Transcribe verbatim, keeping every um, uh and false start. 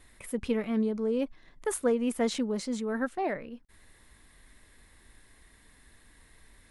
said Peter amiably. "This lady says she wishes you were her fairy."